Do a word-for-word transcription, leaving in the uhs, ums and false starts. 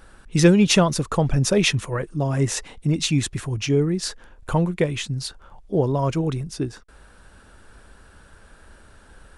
His only chance of compensation for it lies in its use before juries, congregations, or large audiences.